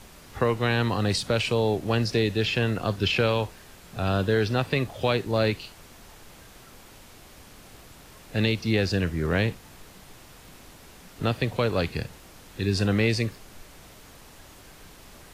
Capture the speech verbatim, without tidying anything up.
program on a special Wednesday edition of the show. Uh, there's nothing quite like a Nate Diaz interview, right? Nothing quite like it. It is an amazing